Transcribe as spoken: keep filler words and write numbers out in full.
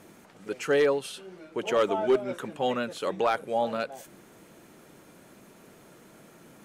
The trails, which are the wooden components, are black walnut.